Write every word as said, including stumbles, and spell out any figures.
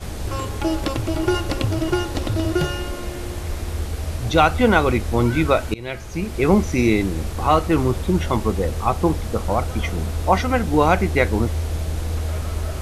জাতীয় নাগরিক পঞ্জি বা এনআরসি এবং সিএএ নিয়ে ভারতের মুসলিম সম্প্রদায় আতঙ্কিত হওয়ার কিছু নেই। অসমের গুয়াহাটিতে এক